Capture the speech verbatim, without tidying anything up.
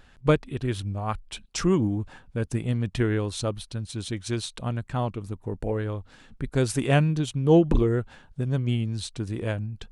But it is not true that the immaterial substances exist on account of the corporeal, because the end is nobler than the means to the end.